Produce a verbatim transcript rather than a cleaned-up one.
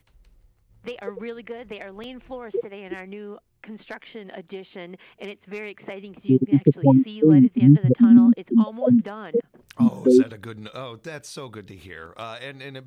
They are really good. They are laying floors today in our new construction addition, and it's very exciting because you can actually see light at the end of the tunnel. It's almost done. Oh, is that a good? Oh, that's so good to hear. Uh, and and